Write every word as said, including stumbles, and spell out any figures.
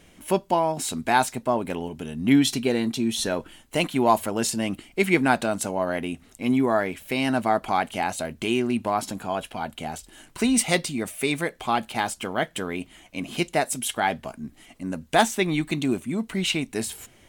football, some basketball. We got a little bit of news to get into. So thank you all for listening. If you have not done so already, and you are a fan of our podcast, our daily Boston College podcast, please head to your favorite podcast directory and hit that subscribe button. And the best thing you can do, if you appreciate this